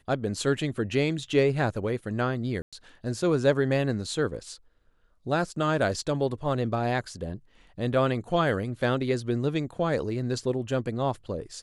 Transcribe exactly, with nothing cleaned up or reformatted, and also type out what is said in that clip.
I've been searching for James J. Hathaway for nine years, and so has every man in the service. Last night I stumbled upon him by accident, and on inquiring found he has been living quietly in this little jumping-off place.